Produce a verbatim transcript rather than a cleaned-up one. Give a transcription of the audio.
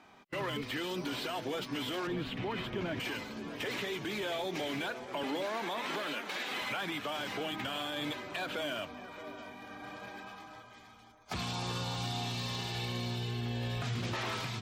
You're in tune to Southwest Missouri's Sports Connection. K K B L, Monette, Aurora, Mount Vernon. ninety-five point nine F M.